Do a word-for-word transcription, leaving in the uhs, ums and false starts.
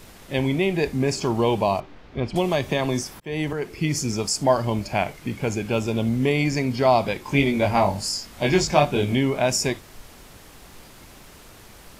and we named it Mister Robot. And it's one of my family's favorite pieces of smart home tech because it does an amazing job at cleaning the house. I just got the new Essek